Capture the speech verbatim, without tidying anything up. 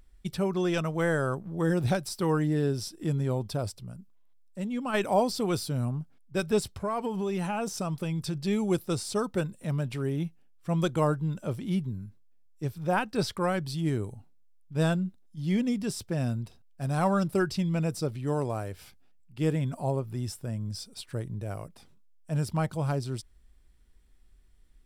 be totally unaware where that story is in the Old Testament. And you might also assume that this probably has something to do with the serpent imagery from the Garden of Eden. If that describes you, then you need to spend an hour and thirteen minutes of your life getting all of these things straightened out. And it's Michael Heiser's